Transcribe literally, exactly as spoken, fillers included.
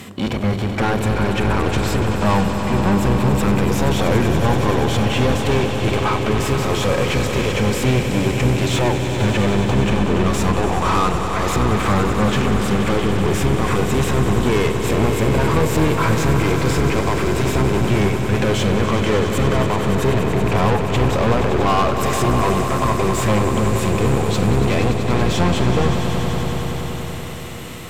一點一業界正係最後促銷活動，聯邦政府暫停收取聯邦各路上 G S D 以及合併銷售稅 H S D 嘅措施二月中結束，對在令通脹回落受到局限。喺三月份外出用膳費用回升百分之三點二，食物整體開支喺三月亦都升咗百分之三點二，比對上一個月增加百分之零點九。James O'Leary 話：即使貿易不確定性令前景無上陰影，但係相信都